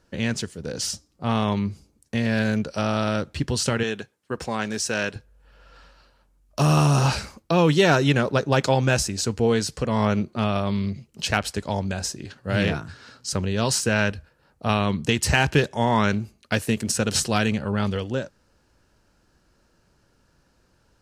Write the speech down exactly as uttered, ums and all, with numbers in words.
answer for this. Um, and uh, people started replying. They said, uh, oh, yeah, you know, like like all messy. So boys put on um, chapstick all messy, right? Yeah. Somebody else said um, they tap it on, I think, instead of sliding it around their lip.